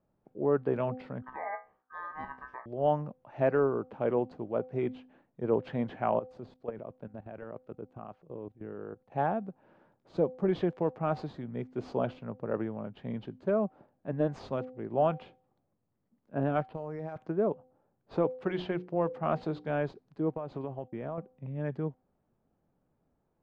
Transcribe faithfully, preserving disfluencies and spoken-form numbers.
or they don't change. Long header or title to a web page, it'll change how it's displayed up in the header up at the top of your tab. So pretty straightforward process. You make the selection of whatever you want to change it to, and then select relaunch, and that's all you have to do. So pretty straightforward process, guys. Do hope I was able to help you out, and I do